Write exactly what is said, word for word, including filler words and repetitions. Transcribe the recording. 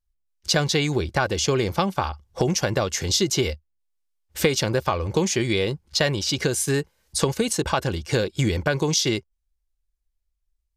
将这一伟大的修炼方法红传到全世界。费城的法轮功学员詹妮希克斯从菲茨帕特里克议员办公室